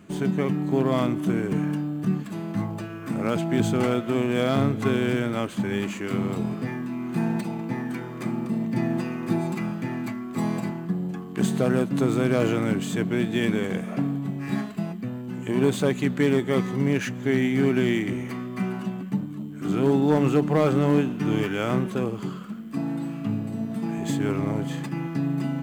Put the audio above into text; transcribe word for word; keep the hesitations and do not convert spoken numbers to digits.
Как куранты, расписывая дуэлянты навстречу. Пистолеты заряжены все пределы, и в леса кипели, как Мишка и Юлий, за углом запраздновать дуэлянтов и свернуть